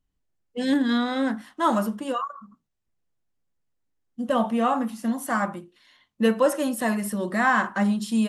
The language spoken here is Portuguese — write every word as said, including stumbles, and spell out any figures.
Aham. Não, mas o pior. Então, o pior, meu filho, você não sabe. Depois que a gente saiu desse lugar, a gente